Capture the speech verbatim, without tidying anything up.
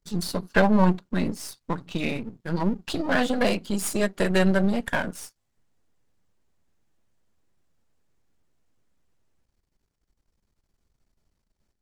A gente sofreu muito com isso, porque eu nunca imaginei que isso ia ter dentro da minha casa.